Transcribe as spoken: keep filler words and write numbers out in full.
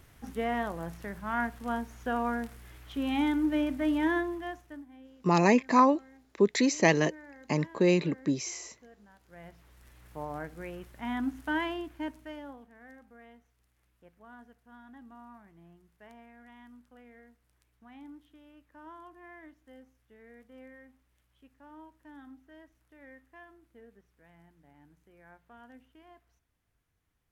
Jealous, her heart was sore. She envied the youngest and hated malai kau, putri salad, and kueh lupis. Could not rest, for grief and spite had filled her breast. It was upon a morning fair and clear, when she called her sister dear. She called, "Come, sister, come to the strand and see our father's ships."